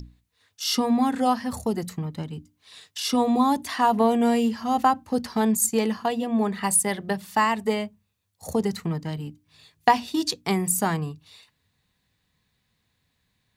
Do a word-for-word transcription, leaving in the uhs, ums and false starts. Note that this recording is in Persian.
شما راه خودتونو دارید. شما توانایی ها و پتانسیل های منحصر به فرد خودتونو دارید و هیچ انسانی